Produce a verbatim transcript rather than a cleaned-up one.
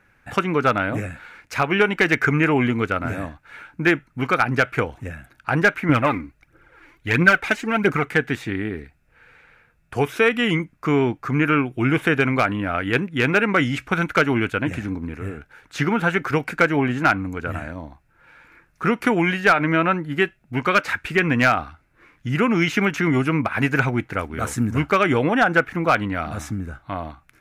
터진 거잖아요. 예. 잡으려니까 이제 금리를 올린 거잖아요. 예. 근데 물가가 안 잡혀. 예. 안 잡히면은 옛날 팔십 년대 그렇게 했듯이 더 세게 그 금리를 올렸어야 되는 거 아니냐. 옛, 옛날엔 막 이십 퍼센트까지 올렸잖아요. 예. 기준금리를. 예. 지금은 사실 그렇게까지 올리지는 않는 거잖아요. 예. 그렇게 올리지 않으면은 이게 물가가 잡히겠느냐. 이런 의심을 지금 요즘 많이들 하고 있더라고요. 맞습니다. 물가가 영원히 안 잡히는 거 아니냐. 맞습니다. 아.